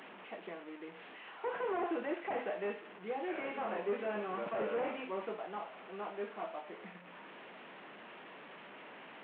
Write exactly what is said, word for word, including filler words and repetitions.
catch and release. How come most of these kites like this? The other day not like this one, no. But it's very deep also, but not not this kind of topic.